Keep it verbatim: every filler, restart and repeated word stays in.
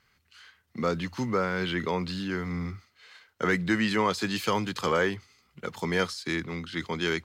Bah, du coup, bah, j'ai grandi euh, avec deux visions assez différentes du travail. La première, c'est donc j'ai grandi avec